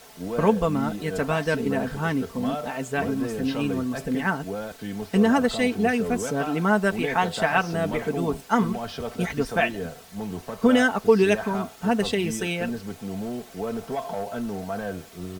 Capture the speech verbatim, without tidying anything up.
ربما يتبادر إلى أذهانكم أعزائي المستمعين والمستمعات أن هذا الشيء لا يفسر لماذا في حال شعرنا بحدوث أمر يحدث فعلا. هنا أقول لكم هذا الشيء يصير